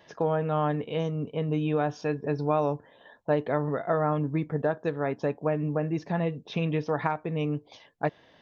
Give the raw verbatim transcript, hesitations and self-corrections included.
going on in in the U S as, as well, like ar- around reproductive rights. Like when when these kind of changes were happening, I